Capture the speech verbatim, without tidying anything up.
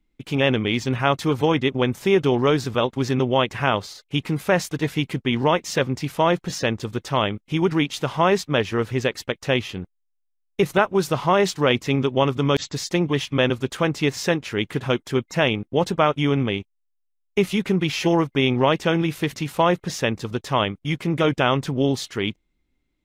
making enemies and how to avoid it. When Theodore Roosevelt was in the White House, he confessed that if he could be right seventy-five percent of the time, he would reach the highest measure of his expectation. If that was the highest rating that one of the most distinguished men of the twentieth century could hope to obtain, what about you and me? If you can be sure of being right only fifty-five percent of the time, you can go down to Wall Street,